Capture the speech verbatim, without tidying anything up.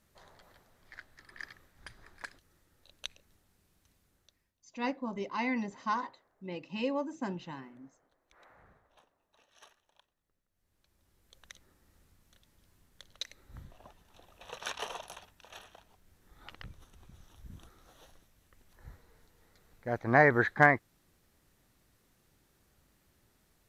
Strike while the iron is hot, make hay while the sun shines. Got the neighbor's crank